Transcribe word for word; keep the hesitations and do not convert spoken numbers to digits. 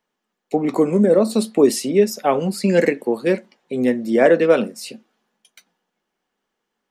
Publicó numerosas poesías aún sin recoger en el Diario de Valencia.